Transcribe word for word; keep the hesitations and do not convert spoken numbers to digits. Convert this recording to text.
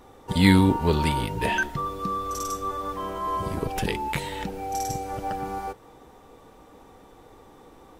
You will lead. You will take.